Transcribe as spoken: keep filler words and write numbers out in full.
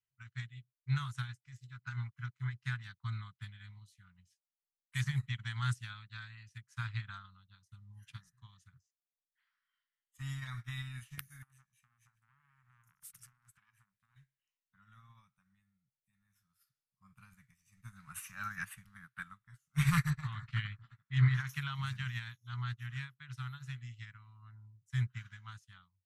Preferir, no, sabes que sí, yo también creo que me quedaría con no tener emociones. Que sentir demasiado ya es exagerado, ¿no? Ya son muchas cosas. Sí, aunque sí, sí, sí, sí, sí, sí, sí, sí me gustaría sentir, pero luego también tiene sus contras de que si sientes demasiado y así medio te locas. Ok. Y mira que la mayoría, la mayoría de personas eligieron sentir demasiado.